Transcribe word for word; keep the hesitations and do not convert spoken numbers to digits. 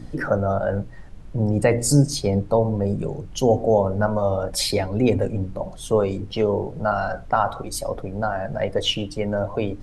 可能你在之前都没有做过那么强烈的运动，所以就那大腿、小腿那那一个区间呢，会